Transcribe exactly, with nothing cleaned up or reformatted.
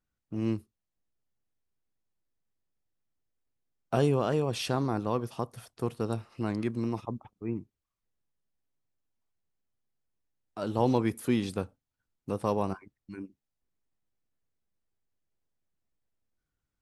امم. ايوه ايوه، الشمع اللي هو بيتحط في التورته ده احنا هنجيب منه حبه حلوين. اللي هو ما بيطفيش ده. ده طبعا هنجيب منه.